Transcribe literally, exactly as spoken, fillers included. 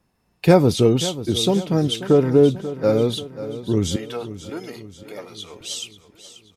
Cavazos is sometimes credited as Rosita Lumi Cavazos.